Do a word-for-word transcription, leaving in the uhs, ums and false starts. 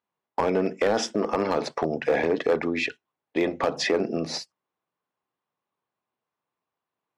Einen ersten Anhaltspunkt erhält er durch den Patienten St.